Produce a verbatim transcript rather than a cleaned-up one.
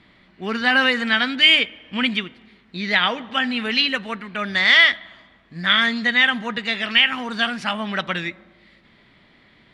ஒரு தடவை இது நடந்து முடிஞ்சு போச்சு. இதை அவுட் பண்ணி வெளியில் போட்டுவிட்டோன்னே நான் இந்த நேரம் போட்டு கேட்குற நேரம் ஒரு தரம் சாபம் விடப்படுது.